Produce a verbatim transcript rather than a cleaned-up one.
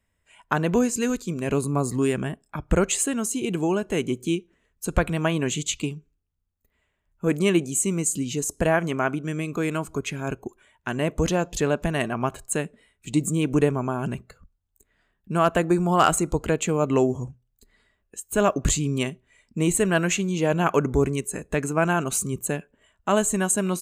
A nebo jestli ho tím nerozmazlujeme a proč se nosí i dvouleté děti, co pak nemají nožičky? Hodně lidí si myslí, že správně má být miminko jenom v kočárku a ne pořád přilepené na matce, vždyť z něj bude mamánek. No a tak bych mohla asi pokračovat dlouho. Zcela upřímně, nejsem na nošení žádná odbornice, takzvaná nosnice, ale syna jsem